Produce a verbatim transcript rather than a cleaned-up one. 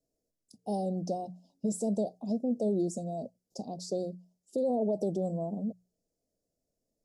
And uh, he said that I think they're using it to actually figure out what they're doing wrong